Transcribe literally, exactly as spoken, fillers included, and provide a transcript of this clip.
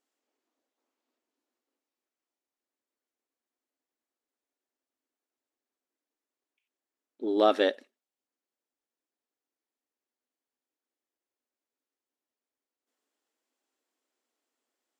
Love it.